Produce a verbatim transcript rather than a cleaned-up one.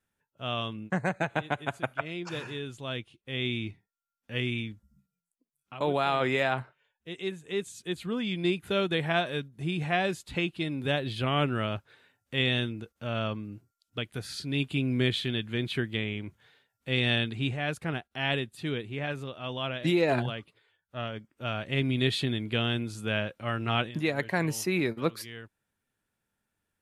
Um, it, it's a game that is like a a. Oh wow! Say, yeah, it, it's it's it's really unique though. They have he has taken that genre and um like the sneaking mission adventure game, and he has kind of added to it. He has a, a lot of yeah like uh, uh ammunition and guns that are not in yeah. I kind of see it looks. Gear.